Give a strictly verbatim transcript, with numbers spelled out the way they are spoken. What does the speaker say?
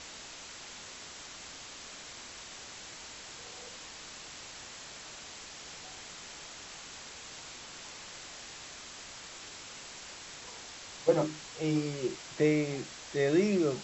Bueno, eh, te, te digo,